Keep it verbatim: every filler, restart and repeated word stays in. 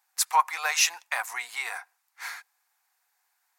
its population every year.